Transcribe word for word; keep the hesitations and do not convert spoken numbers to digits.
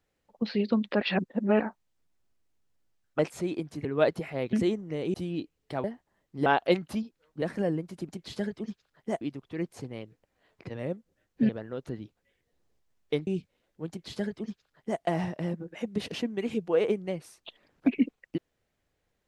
خصوصيتهم بترشح بتحبها. بس سي انت دلوقتي حاجه سي ان انت كواحده، لا انت داخله اللي انت تبتدي بتشتغلي تقولي لا دي دكتوره سنان، تمام؟ فيبقى النقطه دي انت وانت بتشتغلي تقولي لا آه آه ما بحبش اشم ريحه بقاق الناس.